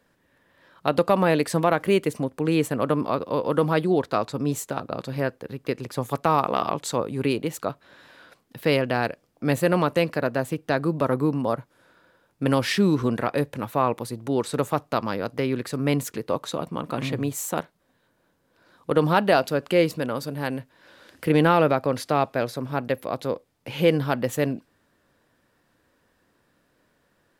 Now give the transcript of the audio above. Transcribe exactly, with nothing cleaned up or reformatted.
Att då kan man ju liksom vara kritisk mot polisen och de, och, och de har gjort alltså misstag, alltså helt riktigt liksom fatala, alltså juridiska fel där. Men sen om man tänker att där sitter gubbar och gummor med några sjuhundra öppna fall på sitt bord, så då fattar man ju att det är ju liksom mänskligt också att man kanske mm. missar. Och de hade alltså ett case med någon sån här kriminalöverkonstapel som hade, alltså hen hade sen